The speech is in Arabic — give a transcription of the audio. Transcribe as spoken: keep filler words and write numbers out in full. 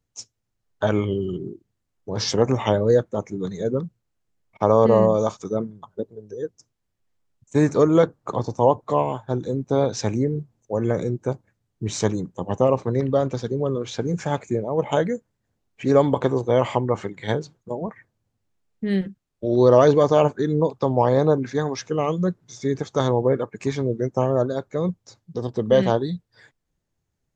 المؤشرات الحيوية بتاعت البني آدم، حرارة، امم. ضغط دم، حاجات من ديت، تبتدي تقول لك أو تتوقع هل أنت سليم ولا أنت مش سليم. طب هتعرف منين بقى أنت سليم ولا مش سليم؟ في حاجتين. أول حاجة، في لمبة كده صغيرة حمراء في الجهاز بتنور، امم. ولو عايز بقى تعرف ايه النقطة المعينة اللي فيها مشكلة عندك، بتبتدي تفتح الموبايل ابلكيشن اللي انت عامل عليه اكونت، ده بتبعت امم. عليه،